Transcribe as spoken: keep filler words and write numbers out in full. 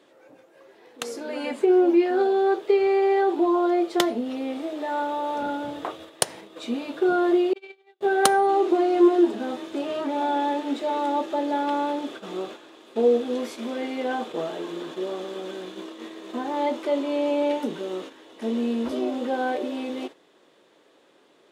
Sleeping Beauty boy cho hila chỉ có đi vào với mình hợp tiếng Anh cho palang ko Pus boy awan buwan at kalinga kalinga ili